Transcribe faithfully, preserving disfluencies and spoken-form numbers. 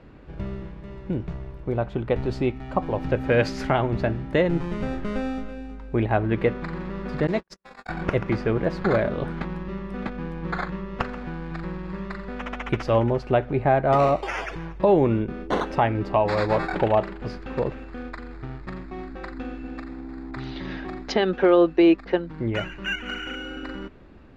Hmm. We'll actually get to see a couple of the first rounds, and then we'll have to get to the next episode as well. It's almost like we had our own time tower, what, what was it called? Temporal beacon. Yeah.